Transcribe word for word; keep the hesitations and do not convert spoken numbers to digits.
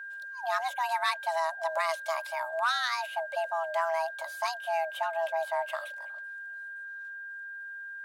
You know, I'm just going to get right to the, the brass tacks here. Why should people donate to Saint Jude Children's Research Hospital?